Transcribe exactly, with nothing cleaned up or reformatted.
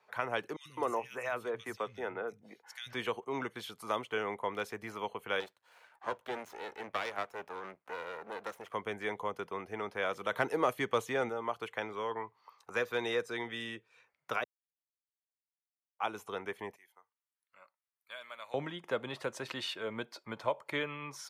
kann halt immer noch sehr, sehr viel passieren. Ne? Natürlich auch unglückliche Zusammenstellungen kommen, dass ihr diese Woche vielleicht Hopkins in, in bei hattet und äh, ne, das nicht kompensieren konntet und hin und her. Also da kann immer viel passieren, ne? Macht euch keine Sorgen. Selbst wenn ihr jetzt irgendwie drei... Alles drin, definitiv. Ne? Ja. ja, in meiner Home League, da bin ich tatsächlich äh, mit, mit Hopkins,